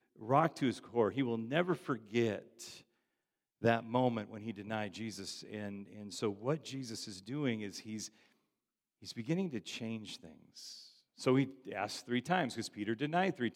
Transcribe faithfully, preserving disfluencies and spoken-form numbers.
rocked to his core. He will never forget that moment when he denied Jesus. And, and so what Jesus is doing is he's, he's beginning to change things. So he asked three times, because Peter denied three